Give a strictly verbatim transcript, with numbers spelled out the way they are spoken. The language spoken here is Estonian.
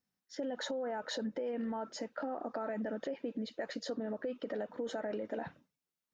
Selleks hooajaks on T M A C K aga arendanud rehvid, mis peaksid sobima kõikidele kruusarallidele.